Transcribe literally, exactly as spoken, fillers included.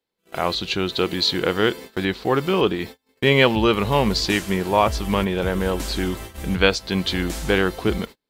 I also chose W S U Everett for the affordability. Being able to live at home has saved me lots of money that I'm able to invest into better equipment.